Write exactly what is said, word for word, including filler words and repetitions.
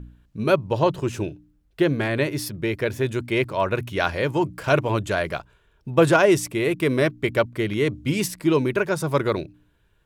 میں بہت خوش ہوں کہ میں نے اس بیکر سے جو کیک آرڈر کیا ہے وہ گھر پہنچ جائے گا، بجائے اس کے کہ میں پک اپ کے لیے بیس کلومیٹر کا سفر کروں۔